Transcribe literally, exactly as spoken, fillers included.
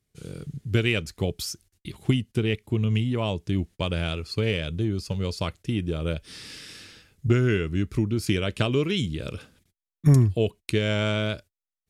eh, beredskaps skiter i ekonomi och alltihopa det här, så är det ju som vi har sagt tidigare, behöver ju producera kalorier. Mm. Och eh,